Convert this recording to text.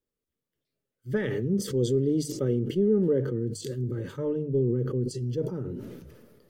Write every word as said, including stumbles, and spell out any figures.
Vance was released by Imperium Records and by Howling Bull Records in Japan.